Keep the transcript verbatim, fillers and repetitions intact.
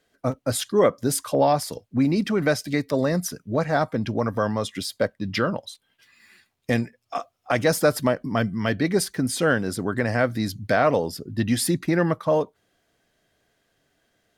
a, a screw up this colossal. We need to investigate the Lancet. What happened to one of our most respected journals? And uh, I guess that's my, my, my biggest concern is that we're going to have these battles. Did you see Peter McCullough?